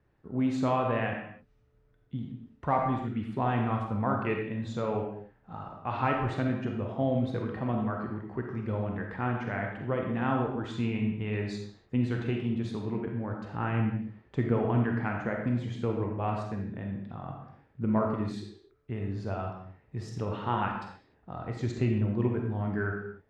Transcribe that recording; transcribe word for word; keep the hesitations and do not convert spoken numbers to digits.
we saw that properties would be flying off the market, and so uh, a high percentage of the homes that would come on the market would quickly go under contract. Right now what we're seeing is things are taking just a little bit more time to go under contract. Things are still robust, and, and uh, the market is is uh, is still hot. Uh, it's just taking a little bit longer